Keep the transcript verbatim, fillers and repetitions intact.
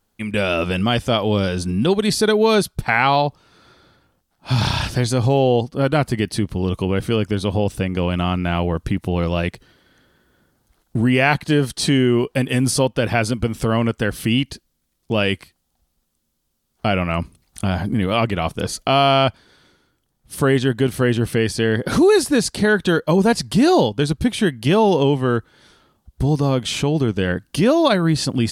of, and my thought was, nobody said it was, pal. There's a whole, uh, not to get too political, but I feel like there's a whole thing going on now where people are like reactive to an insult that hasn't been thrown at their feet. Like, I don't know. Uh, anyway, I'll get off this. Uh, Frasier, good Frasier face there. Who is this character? Oh, that's Gil. There's a picture of Gil over Bulldog's shoulder there. Gil, I recently